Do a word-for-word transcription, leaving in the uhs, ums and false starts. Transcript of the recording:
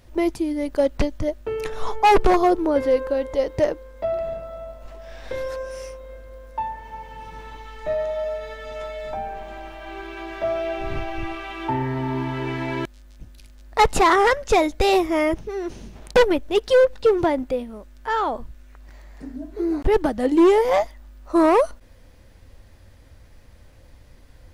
में चीज़ें करते थे और बहुत मज़े करते थे। अच्छा हम चलते हैं। तुम इतने क्यूट क्यों बनते हो? आओ। फिर बदल लिए हैं? हाँ